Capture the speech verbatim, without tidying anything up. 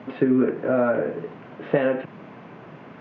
to uh, sanitize.